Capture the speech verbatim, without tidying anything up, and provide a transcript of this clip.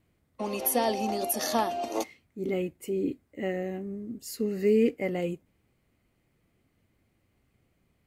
Il a été euh, sauvé, elle a été